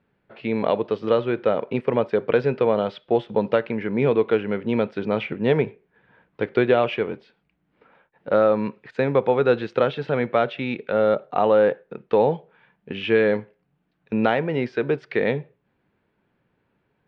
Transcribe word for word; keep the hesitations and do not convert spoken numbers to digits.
kým, alebo tá zrazu je tá informácia prezentovaná spôsobom takým, že my ho dokážeme vnímať cez naše vnemy, tak to je ďalšia vec. Um, chcem iba povedať, že strašne sa mi páči uh, ale to, že najmenej sebecké